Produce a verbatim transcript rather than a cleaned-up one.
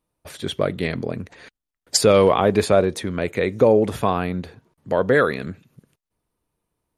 just by gambling. So I decided to make a gold find barbarian.